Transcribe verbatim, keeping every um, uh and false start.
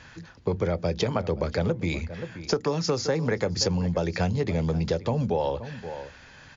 Beberapa jam atau bahkan lebih, setelah selesai mereka bisa mengembalikannya dengan meminjat tombol.